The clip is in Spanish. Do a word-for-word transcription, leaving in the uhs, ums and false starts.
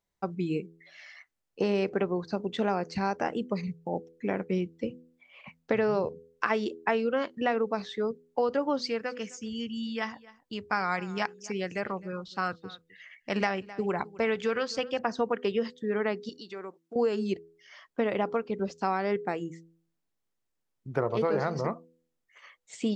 bien. Eh, pero me gusta mucho la bachata y pues el pop, claramente. Pero hay, hay una, la agrupación, otro concierto que sí iría y pagaría sería el de Romeo Santos, el de Aventura. Pero yo no sé qué pasó porque ellos estuvieron aquí y yo no pude ir, pero era porque no estaba en el país. Te la pasas viajando, Entonces, ¿no? sí,